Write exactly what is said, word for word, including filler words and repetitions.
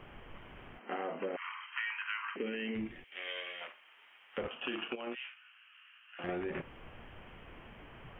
I've uh, thing uh, up to two twenty. Uh,